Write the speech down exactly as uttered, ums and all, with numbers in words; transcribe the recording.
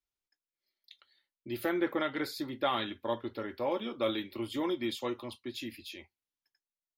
Difende con aggressività il proprio territorio dalle intrusioni dei suoi conspecifici.